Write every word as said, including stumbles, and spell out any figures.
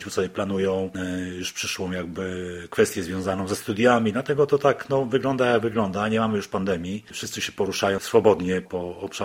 sobie planują już przyszłą jakby kwestię związaną ze studiami, dlatego to tak no, wygląda jak wygląda, nie mamy już pandemii, wszyscy się poruszają swobodnie po obszarze